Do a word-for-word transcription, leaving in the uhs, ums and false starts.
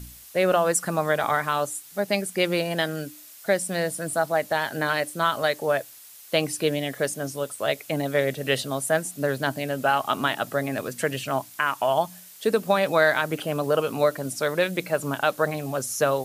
they would always come over to our house for Thanksgiving and Christmas and stuff like that. Now, it's not like what Thanksgiving and Christmas looks like in a very traditional sense. There's nothing about my upbringing that was traditional at all, to the point where I became a little bit more conservative because my upbringing was so